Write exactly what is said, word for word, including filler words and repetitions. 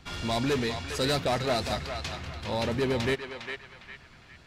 मामले में सजा काट रहा था और अभी अभी अपडेट